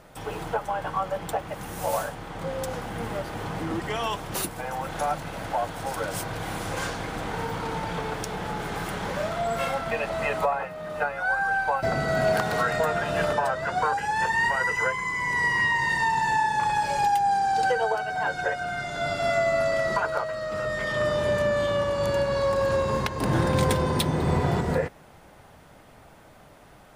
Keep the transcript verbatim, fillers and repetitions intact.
Leave someone on the second floor. Here we go. Anyone caught? Possible risk. Units be advised, Battalion one responding to District three. Confirming fifty-five is Rick. Division eleven has Rick. Five copy.